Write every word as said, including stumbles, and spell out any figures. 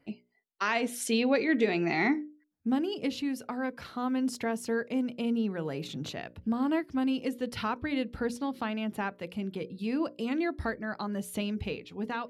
I see what you're doing there. Money issues are a common stressor in any relationship. Monarch Money is the top-rated personal finance app that can get you and your partner on the same page without